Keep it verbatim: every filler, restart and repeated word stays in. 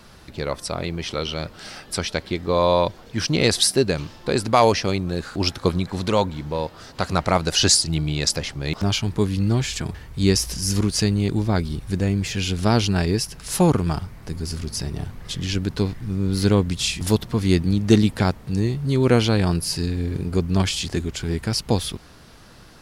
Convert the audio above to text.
kierowca i myślę, że coś takiego już nie jest wstydem. To jest dbałość o innych użytkowników drogi, bo tak naprawdę wszyscy nimi jesteśmy. Naszą powinnością jest zwrócenie uwagi. Wydaje mi się, że ważna jest forma tego zwrócenia, czyli żeby to zrobić w odpowiedni, delikatny, nie urażający godności tego człowieka sposób.